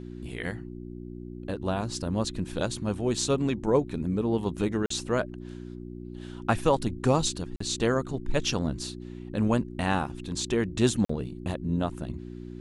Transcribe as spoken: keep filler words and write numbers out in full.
Here? At last, I must confess, my voice suddenly broke in the middle of a vigorous threat. I felt a gust of hysterical petulance and went aft and stared dismally at nothing.